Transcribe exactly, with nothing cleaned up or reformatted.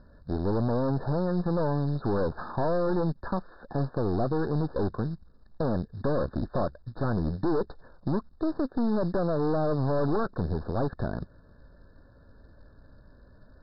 The little man's hands and arms were as hard and tough as the leather in his apron, and Dorothy thought Johnny Dooit looked as if he had done a lot of hard work in his lifetime.